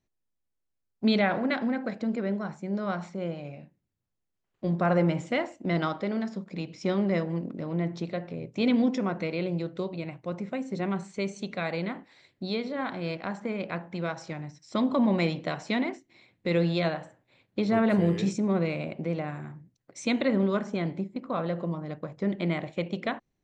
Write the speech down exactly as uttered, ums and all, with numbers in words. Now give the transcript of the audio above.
Mira, una, una cuestión que vengo haciendo hace un par de meses, me anoté en una suscripción de, un- de una chica que tiene mucho material en YouTube y en Spotify, se llama Ceci Carena, y ella eh, hace activaciones. Son como meditaciones, pero guiadas. Ella habla Ok, muchísimo de, de la, siempre de un lugar científico, habla como de la cuestión energética